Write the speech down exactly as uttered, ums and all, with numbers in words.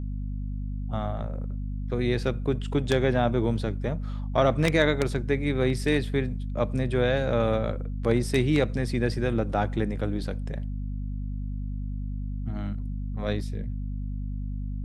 हाँ, तो ये सब कुछ कुछ जगह जहाँ पे घूम सकते हैं हम। और अपने क्या क्या कर सकते हैं कि वहीं से फिर अपने जो है अ, वहीं से ही अपने सीधा सीधा लद्दाख के लिए निकल भी सकते हैं। हम्म, वहीं से।